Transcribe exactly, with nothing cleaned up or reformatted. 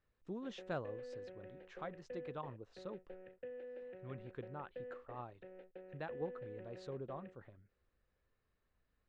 "Foolish fellow," says Wendy, "tried to stick it on with soap. And when he could not, he cried, and that woke me, and I sewed it on for him."